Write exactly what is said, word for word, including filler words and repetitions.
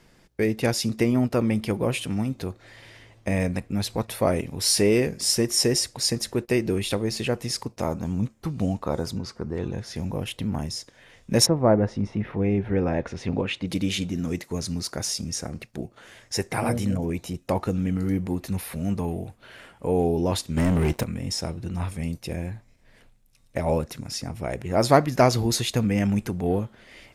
Feito, e assim, tem um também que eu gosto muito, é, na- no Spotify, o C, C C cento e cinquenta e dois, talvez você já tenha escutado, é muito bom, cara, as músicas dele, assim, eu gosto demais. Nessa vibe, assim, se foi relax, assim, eu gosto de dirigir de noite com as músicas assim, sabe? Tipo, você tá lá de Uhum. noite, toca no Memory Boot no fundo, ou, ou Lost Memory também, sabe? Do Narvente, é, é ótimo, assim, a vibe. As vibes das russas também é muito boa.